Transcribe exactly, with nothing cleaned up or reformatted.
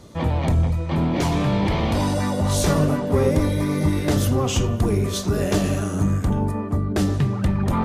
Solid waves wash a wasteland.